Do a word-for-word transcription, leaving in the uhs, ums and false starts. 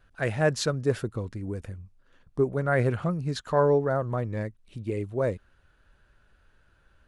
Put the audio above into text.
I had some difficulty with him, but when I had hung his cowl round my neck, he gave way.